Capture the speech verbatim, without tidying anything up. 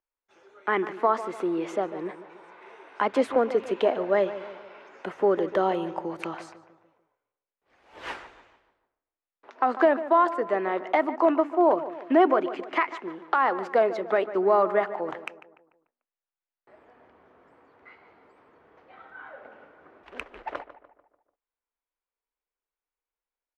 I'm the fastest in year seven. I just wanted to get away before the dying caught us. I was going faster than I've ever gone before. Nobody could catch me. I was going to break the world record.